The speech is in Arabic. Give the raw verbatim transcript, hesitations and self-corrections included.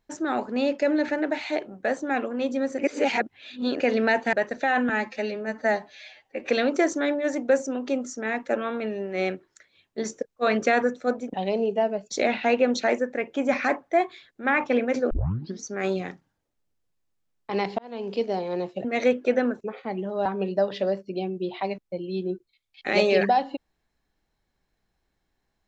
باسمع أغنية كاملة، فأنا باح باسمع الأغنية دي مثلًا نفسي حابة كلماتها، باتفاعل مع كلماتها، لكن لو أنتِ هتسمعي music بس ممكن تسمعيها كنوع من الاسترخاء، أنتِ قاعدة تفضّي الأغاني ده بس. مش أي حاجة، مش عايزة تركّزي حتى مع كلمات الأغنية اللي بتسمعيها. أنا فعلًا كده، يعني أنا في دماغِك كده ما باسمعها اللي هو أعمل دوشة بس جنبي، حاجة تسليني، أيوه. لكن بقى في